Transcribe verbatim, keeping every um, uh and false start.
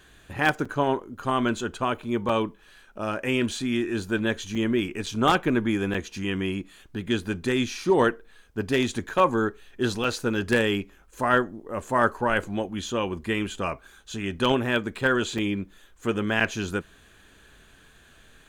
Half the com- comments are talking about uh, A M C is the next G M E. It's not going to be the next G M E because the days short, the days to cover is less than a day, far a far cry from what we saw with GameStop. So you don't have the kerosene for the matches that